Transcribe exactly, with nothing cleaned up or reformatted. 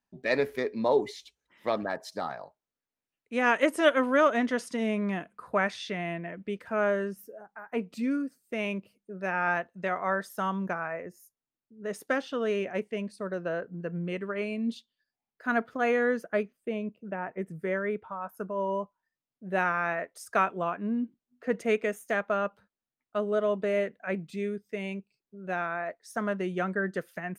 benefit most from that style? Yeah, it's a, a real interesting question because I I do think that there are some guys, especially I think sort of the the mid-range kind of players. I think that it's very possible that Scott Lawton could take a step up a little bit. I do think that some of the younger defense